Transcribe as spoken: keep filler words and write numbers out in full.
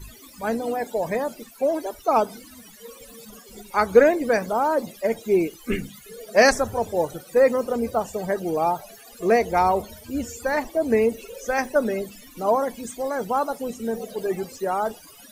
mas não é correto com os deputados. A grande verdade é que essa proposta teve uma tramitação regular, legal, e certamente, certamente, na hora que isso for levado a conhecimento do Poder Judiciário,